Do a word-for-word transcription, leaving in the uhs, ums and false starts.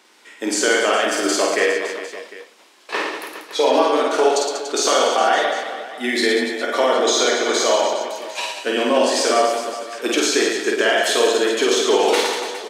Insert that into the socket. So I'm now going to cut the soil pipe using a cordless circular saw. And you'll notice that I've adjusted the depth so that it just goes